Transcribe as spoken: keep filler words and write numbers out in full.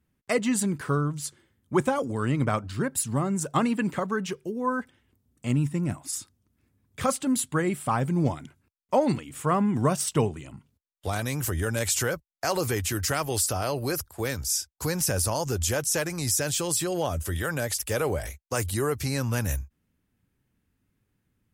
edges and curves, without worrying about drips, runs, uneven coverage, or anything else. Custom Spray five in one. Only from Rust-Oleum. Planning for your next trip? Elevate your travel style with Quince. Quince has all the jet-setting essentials you'll want for your next getaway, like European linen,